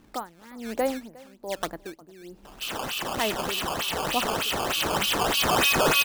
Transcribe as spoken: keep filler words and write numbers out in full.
ก่อนหน้านี้ก็ยังเห็นทำตัวปกติดีใครจะไปรู้ว่าเขา